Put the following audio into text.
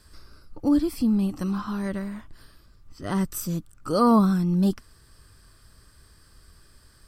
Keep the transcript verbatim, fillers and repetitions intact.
What if you made them harder? That's it. Go on, make